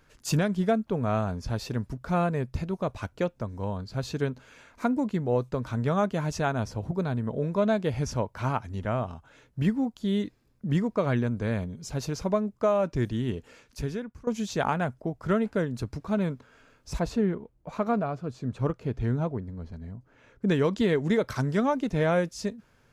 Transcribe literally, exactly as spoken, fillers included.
지난 기간 동안 사실은 북한의 태도가 바뀌었던 건 사실은 한국이 뭐 어떤 강경하게 하지 않아서 혹은 아니면 온건하게 해서가 아니라 미국이 미국과 관련된 사실 서방 국가들이 제재를 풀어주지 않았고 그러니까 이제 북한은 사실 화가 나서 지금 저렇게 대응하고 있는 거잖아요. 근데 여기에 우리가 강경하게 대하지